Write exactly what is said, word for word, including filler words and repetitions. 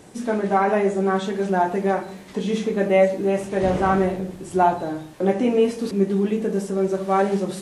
Medalja je za našega zlatega tržiškega deskarja zame zlata. Na tem mestu mi dovolite, da se vam zahvalim za vse.